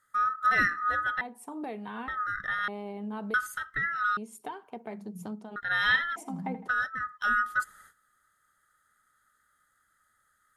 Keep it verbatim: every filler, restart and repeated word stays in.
É de São Bernardo, é, na Besta, que é perto de Santo André, São Caetano.